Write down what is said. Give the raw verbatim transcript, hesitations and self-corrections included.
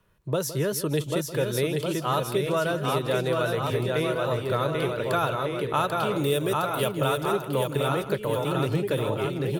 बस यह सुनिश्चित कर लें कि आपके द्वारा दिए जाने वाले घंटे और काम के प्रकार आपकी नियमित या प्राथमिक नौकरी में कटौती नहीं करेंगे।